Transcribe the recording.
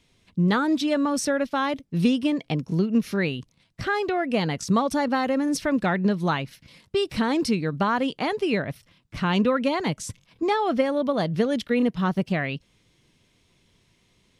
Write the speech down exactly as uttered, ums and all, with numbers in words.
Non-G M O certified, vegan, and gluten-free. Kind Organics multivitamins from Garden of Life. Be kind to your body and the earth. Kind Organics. Now available at Village Green Apothecary.